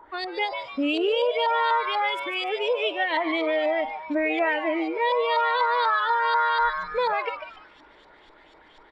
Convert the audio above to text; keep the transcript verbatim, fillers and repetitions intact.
நீராட செவிகளே விழவில்லையா